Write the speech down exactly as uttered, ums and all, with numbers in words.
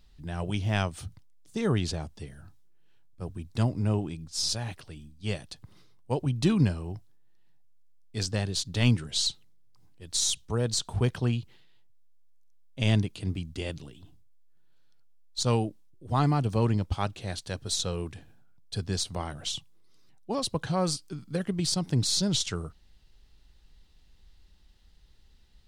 Now, we have theories out there, but we don't know exactly yet. What we do know is that it's dangerous. It spreads quickly, and it can be deadly. So why am I devoting a podcast episode to this virus? Well, it's because there could be something sinister